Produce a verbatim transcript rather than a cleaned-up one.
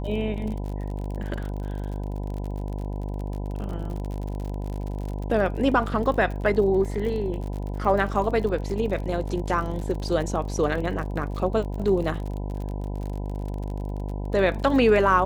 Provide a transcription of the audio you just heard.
เอ๊อ่าแต่แบบนี่บางครั้งก็แบบไปดูซีรีส์เขานะเขาก็ไปดูแบบซีรีส์แบบแนวจริงจังสืบสวนสอบสวนอะไรเงี้ยหนักๆเขาก็ดูนะแต่แบบต้องมีเวลา